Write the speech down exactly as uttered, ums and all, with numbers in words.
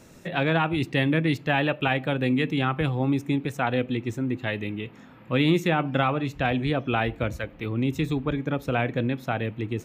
अगर आप standard style apply कर देंगे तो यहाँ पे होम स्क्रीन पे सारे एप्लीकेशन दिखाई देंगे और यहीं से आप ड्रावर स्टाइल भी अप्लाई कर सकते हो। नीचे से ऊपर की तरफ स्लाइड करने पर सारे एप्लीकेशन